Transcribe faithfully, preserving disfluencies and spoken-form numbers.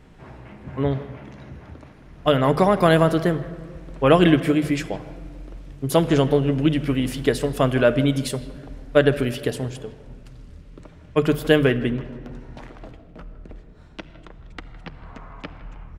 Non. Oh, il y en a encore un qui enlève un totem. Ou alors il le purifie, je crois. Il me semble que j'ai entendu le bruit du purification, enfin de la bénédiction. Pas de la purification, justement. Je crois que le totem va être béni.